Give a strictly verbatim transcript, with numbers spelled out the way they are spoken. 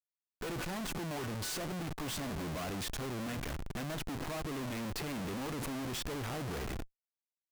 It accounts for more than seventy percent of your body's total makeup, and must be properly maintained in order for you to stay hydrated.